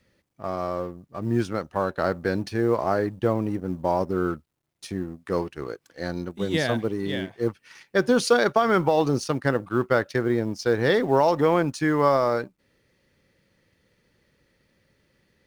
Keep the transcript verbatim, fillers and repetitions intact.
uh, amusement park I've been to, I don't even bother to go to it. And when yeah, somebody, yeah. if if there's some, if I'm involved in some kind of group activity and said, hey, we're all going to uh,